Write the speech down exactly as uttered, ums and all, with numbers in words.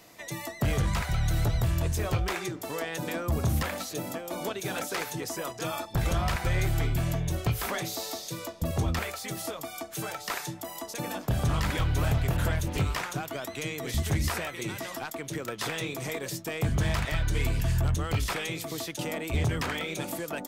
Yeah, they're telling me you brand new and fresh and new. What are you gonna say for yourself, dog? God made me fresh. What makes you so fresh? Check it out. I'm young, black, and crafty. I got game and street savvy. I can peel a Jane, haters stay mad at me. I'm earning change, push a caddy in the rain. I feel like